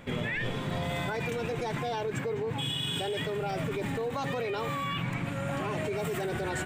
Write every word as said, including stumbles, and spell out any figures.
ভাই তোমাদেরকে একটাই আরজ করবো, জানে তোমরা আজ থেকে তওবা করে নাও। হ্যাঁ ঠিক আছে, জানে তোমরা